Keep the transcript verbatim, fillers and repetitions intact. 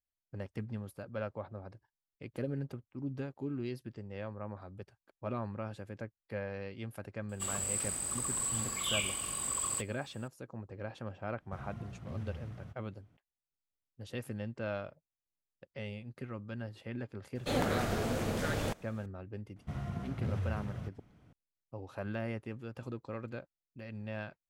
انك تبني مستقبلك واحده واحده. الكلام اللي انت بتقوله ده كله يثبت ان هي عمرها ما حبتك ولا عمرها شافتك آه، ينفع تكمل معاها. هي كانت ممكن تكون بتتسلى. ما تجرحش نفسك وما تجرحش مشاعرك مع حد مش مقدر قيمتك ابدا. انا شايف ان انت يعني يمكن ربنا شايل لك الخير في حياتك تكمل مع البنت دي. يمكن ربنا عمل كده او خلاها هي تبدا تاخد القرار ده لان